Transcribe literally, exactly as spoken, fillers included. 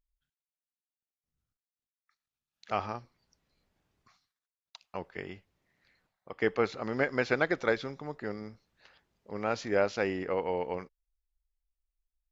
Ajá, ok. Ok, pues a mí me, me suena que traes un como que un, unas ideas ahí, o, o- o